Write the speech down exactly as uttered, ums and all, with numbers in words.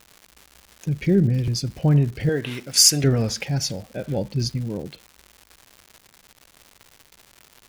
The pyramid is a pointed parody of Cinderella's castle at Walt Disney World.